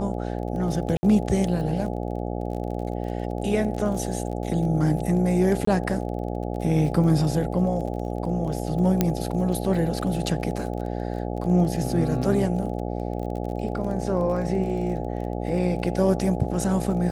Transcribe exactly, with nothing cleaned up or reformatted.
no se permite, la, la, la. Y entonces el man en medio de flaca eh, comenzó a hacer como, como estos movimientos como los toreros con su chaqueta, como si estuviera toreando, y comenzó a decir eh, que todo tiempo pasado fue mejor